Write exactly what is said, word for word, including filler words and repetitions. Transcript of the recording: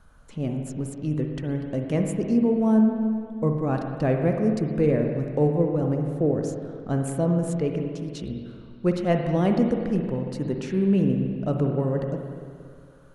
Chance was either turned against the evil one or brought directly to bear with overwhelming force on some mistaken teaching which had blinded the people to the true meaning of the word of